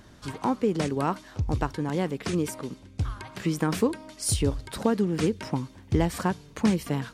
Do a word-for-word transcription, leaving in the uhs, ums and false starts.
en Pays de la Loire en partenariat avec l'UNESCO. Plus d'infos sur w w w point la frappe point f r.